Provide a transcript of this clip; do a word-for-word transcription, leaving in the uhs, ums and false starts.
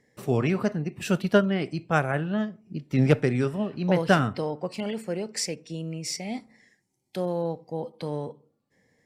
Λεωφορείο είχα την εντύπωση ότι ήταν ή παράλληλα ή την ίδια περίοδο ή μετά. Όχι, το κόκκινο λεωφορείο ξεκίνησε το, το